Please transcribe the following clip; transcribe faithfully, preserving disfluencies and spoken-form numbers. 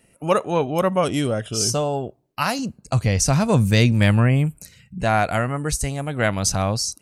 What, what what about you, actually? So I okay, so I have a vague memory that I remember staying at my grandma's house,